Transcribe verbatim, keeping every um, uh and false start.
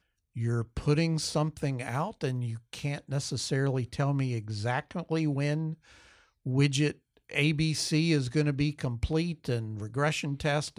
You're putting something out and you can't necessarily tell me exactly when widget A B C is going to be complete and regression test